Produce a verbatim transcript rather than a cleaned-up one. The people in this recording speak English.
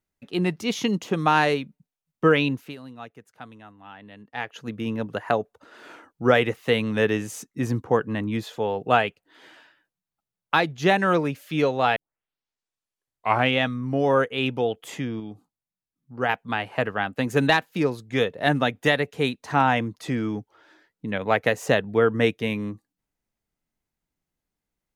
in addition to my brain feeling like it's coming online and actually being able to help write a thing that is is important and useful, like I generally feel like I am more able to wrap my head around things, and that feels good, and like dedicate time to, you know, like I said, we're making